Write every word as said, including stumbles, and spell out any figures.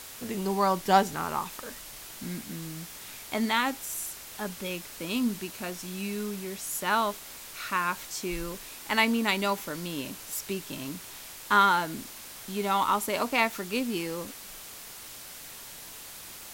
something the world does not offer. Mm-mm. And that's a big thing, because you yourself have to, and I mean, I know for me speaking, um, you know, I'll say, okay, I forgive you.